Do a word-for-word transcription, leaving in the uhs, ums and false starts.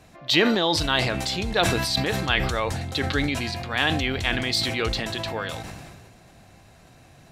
Jim Mills and I have teamed up with Smith Micro to bring you these brand new Anime Studio ten tutorials.